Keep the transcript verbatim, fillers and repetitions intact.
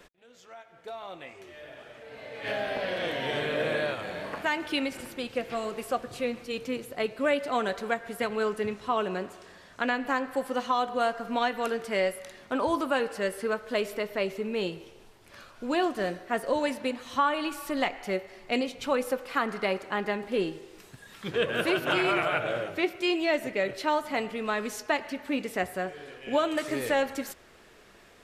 Nusrat Ghani. Thank you, Mr Speaker, for this opportunity. It is a great honour to represent Wilden in Parliament, and I am thankful for the hard work of my volunteers and all the voters who have placed their faith in me. Wilden has always been highly selective in its choice of candidate and M P. fifteen, fifteen years ago, Charles Hendry, my respected predecessor, won the Conservative